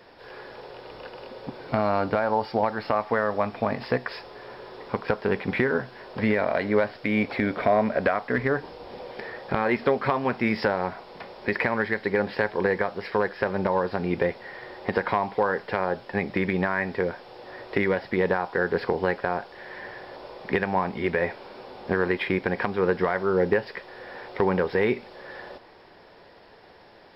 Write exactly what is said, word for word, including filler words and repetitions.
Uh, Dialos Logger software one point six hooks up to the computer via a U S B to COM adapter here. Uh, these don't come with these uh, these counters. You have to get them separately. I got this for like seven dollars on eBay. It's a COM port, uh, I think D B nine to to U S B adapter. Just goes like that. Get them on eBay. They're really cheap, and it comes with a driver or a disk for Windows eight.